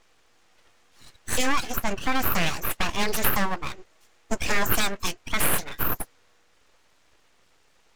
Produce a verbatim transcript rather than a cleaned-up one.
Here is some paraphrase by Andrew Solomon, who calls him a pessimist.